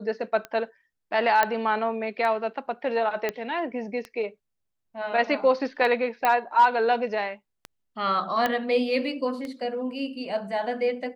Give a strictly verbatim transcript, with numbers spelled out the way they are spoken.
जैसे पत्थर, पहले आदि मानव में क्या होता था, पत्थर जलाते थे ना घिस घिस के, हाँ वैसे हाँ कोशिश करेंगे कि शायद आग लग जाए। हाँ। और मैं ये भी कोशिश करूंगी कि अब ज्यादा देर तक